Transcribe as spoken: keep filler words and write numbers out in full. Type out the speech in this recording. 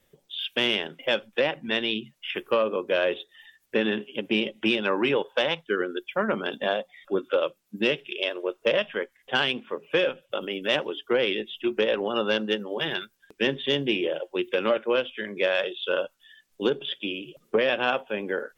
span have that many Chicago guys been in, be, being a real factor in the tournament uh, with uh, Nick and with Patrick tying for fifth. I mean, that was great. It's too bad one of them didn't win. Vince India with the Northwestern guys, uh, Lipsky, Brad Hopfinger,